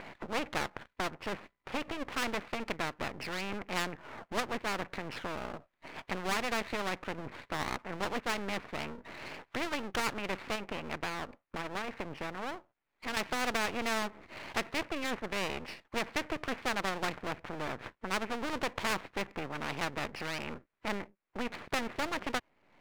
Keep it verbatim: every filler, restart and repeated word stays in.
wake up of just taking time to think about that dream and what was out of control and why did I feel I couldn't stop and what was I missing, really got me to thinking about my life in general. And I thought about, you know, at fifty years of age, we have fifty percent of our life left to live. And I was a little bit past fifty when I had that dream. And we've spent so much of our